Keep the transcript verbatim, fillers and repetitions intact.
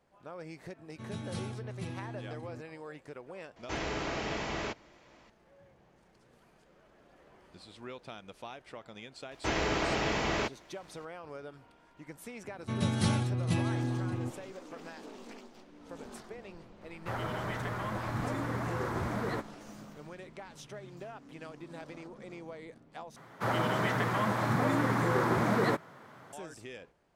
No, he couldn't. He couldn't have, even if he had him, yeah. there wasn't anywhere he could have went. No. This is real time. The five truck on the inside. Just jumps around with him. You can see he's got his wheels cut to the right, trying to save it from that, from it spinning, and he never. And when it got straightened up, you know, it didn't have any any way else. Hard hit.